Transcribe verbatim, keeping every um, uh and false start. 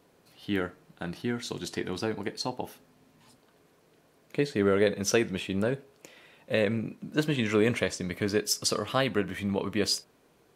here and here, so I'll just take those out and we'll get the top off. Okay, so here we are getting inside the machine now. Um, this machine is really interesting because it's a sort of hybrid between what would be a